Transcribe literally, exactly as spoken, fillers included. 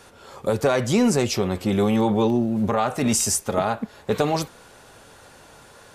Это один зайчонок или у него был брат или сестра? Это может...